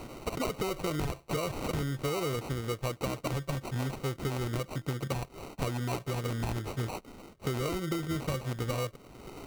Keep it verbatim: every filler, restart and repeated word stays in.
Thoughts are not just insurance, it's like that, I thought useful to you not to think about how you might be able to manage this for your own business as you develop